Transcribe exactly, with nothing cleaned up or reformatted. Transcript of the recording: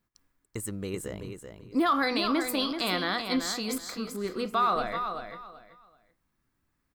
is amazing. amazing. No, her name no, is Saint Anna, Anna, and she's, and she's completely, completely baller. baller.